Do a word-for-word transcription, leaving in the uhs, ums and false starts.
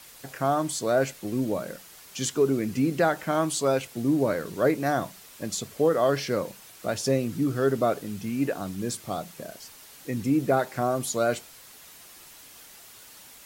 com slash Blue Wire. Just go to Indeed.com slash Blue Wire right now and support our show by saying you heard about Indeed on this podcast. Indeed.com slash